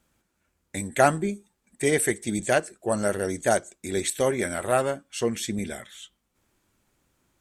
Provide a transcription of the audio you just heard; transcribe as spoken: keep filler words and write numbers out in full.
En canvi, té efectivitat quan la realitat i la història narrada són similars.